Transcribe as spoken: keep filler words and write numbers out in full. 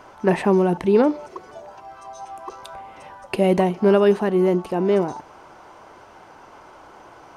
lasciamo la prima. Ok, dai, non la voglio fare identica a me, ma